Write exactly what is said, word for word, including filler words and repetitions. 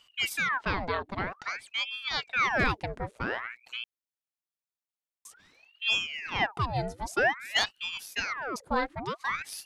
You soon found out that our husband and I can prefer your opinions for some things quite ridiculous.